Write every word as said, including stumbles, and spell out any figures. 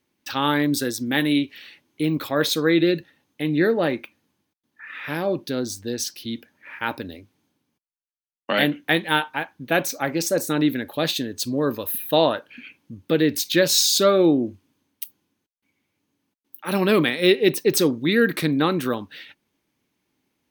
times as many incarcerated. And you're like, how does this keep happening? Right. And and I, I, that's I guess that's not even a question. It's more of a thought. But it's just so, I don't know, man. It, it's it's a weird conundrum.